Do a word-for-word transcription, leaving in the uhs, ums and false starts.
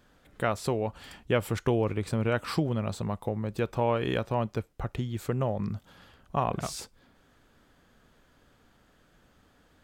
Så jag förstår liksom reaktionerna som har kommit. Jag tar, jag tar inte parti för någon alls. Ja.